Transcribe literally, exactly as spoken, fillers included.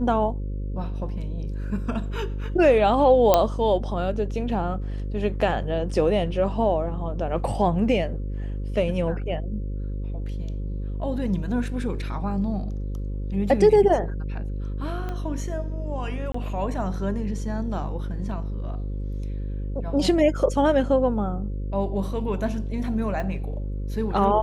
刀。哇，好便宜。对，然后我和我朋友就经常就是赶着九点之后，然后在那狂点肥牛片，好便宜。哦，对，你们那儿是不是有茶花弄？因为这个是西安的牌子啊，好羡慕，因为我好想喝，那个是西安的，我很想喝。你是没喝，从来没喝过吗？哦，我喝过，但是因为他没有来美国，所以我就。哦